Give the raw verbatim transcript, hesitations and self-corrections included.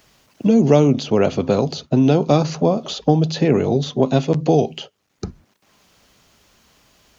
No roads were ever built, and no earthworks or materials were ever bought.